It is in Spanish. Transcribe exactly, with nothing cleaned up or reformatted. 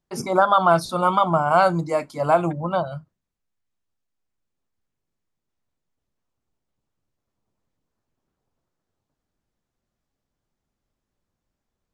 Es que las mamás son las mamás, de aquí a la luna.